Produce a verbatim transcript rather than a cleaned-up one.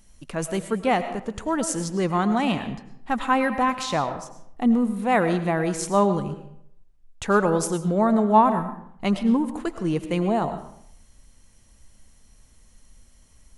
because they forget that the tortoises live on land, have higher back shells, and move very, very slowly. Turtles live more in the water and can move quickly if they will.